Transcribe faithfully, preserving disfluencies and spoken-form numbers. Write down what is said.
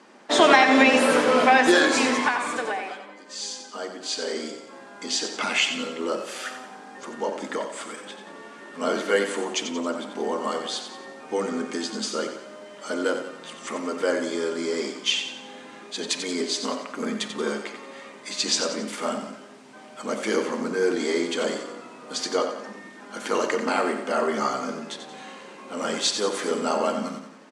Memories first yes. You've passed away. It's, I would say it's a passion and love for what we got for it. And I was very fortunate when I was born. I was born in the business I, I loved from a very early age. So to me it's not going to work, it's just having fun. And I feel from an early age I must have got, I feel like I married Barry Ireland, and I still feel now I'm